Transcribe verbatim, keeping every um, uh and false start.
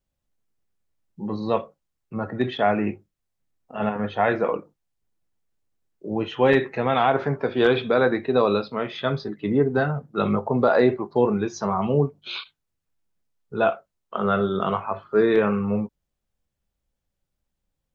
بالظبط. ما اكدبش عليك، انا مش عايز اقول. وشويه كمان، عارف انت في عيش بلدي كده ولا اسمه عيش شمس الكبير ده لما يكون بقى ايه في الفرن لسه معمول. لا، انا انا حرفيا ممكن.